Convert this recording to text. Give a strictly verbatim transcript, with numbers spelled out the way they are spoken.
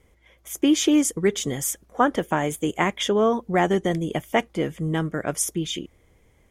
Species richness quantifies the actual rather than the effective number of species.